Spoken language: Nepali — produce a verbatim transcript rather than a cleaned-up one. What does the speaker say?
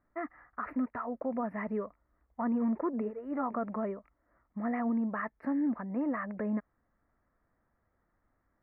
आफ्नो टाउको बजार्यो अनि उनको धेरै रगत गयो। मलाई उनी बाँच्छन् भन्ने लाग्दैन।